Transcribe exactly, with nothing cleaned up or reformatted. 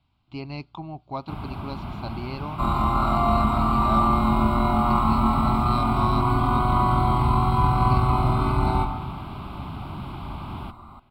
tiene como cuatro películas que salieron. Una se llama Get Out, este, una se llama Nosotros, que es muy bonita.